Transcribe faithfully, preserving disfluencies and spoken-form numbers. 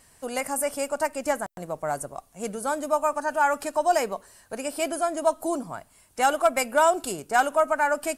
উল্লেখ আছে সেই কথা কেতিয়া জানিব পৰা যাব সেই দুজন যুৱকৰ কথাটো আৰক্ষীয়ে ক'ব লাগিব গতিকে সেই দুজন যুৱক কোন হয় তেওঁলোকৰ ব্যাকগ্ৰাউণ্ড কি তেওঁলোকৰ ওপৰত আৰক্ষীয়ে